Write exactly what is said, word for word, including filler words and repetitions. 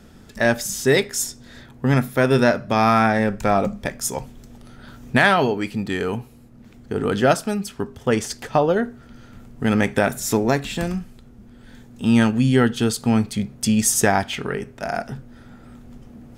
F six. We're going to feather that by about a pixel. Now what we can do, go to adjustments, replace color. We're going to make that selection. And we are just going to desaturate that.